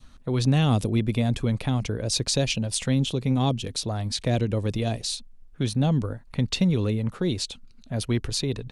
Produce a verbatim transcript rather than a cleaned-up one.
It was now that we began to encounter a succession of strange-looking objects lying scattered over the ice, whose number continually increased as we proceeded.